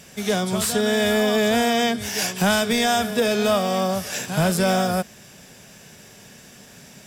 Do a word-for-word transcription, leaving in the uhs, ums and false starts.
میگم حسین حبیب عبدالله حضرت